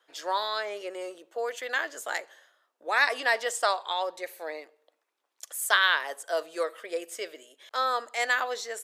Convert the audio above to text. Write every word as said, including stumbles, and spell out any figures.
drawing and then you poetry. And I was just like, wow, you know, I just saw all different sides of your creativity. Um, and I was just